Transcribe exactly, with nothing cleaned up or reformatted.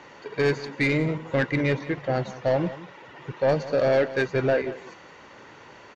is being continuously transformed because the earth is alive.